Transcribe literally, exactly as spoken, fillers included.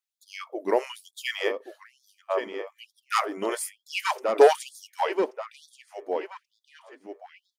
огромно значение, но не са в този двубой.